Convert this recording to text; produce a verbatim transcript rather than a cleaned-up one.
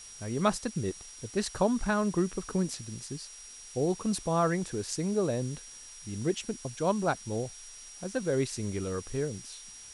Now you must admit that this compound group of coincidences, all conspiring to a single end, the enrichment of John Blackmore, has a very singular appearance.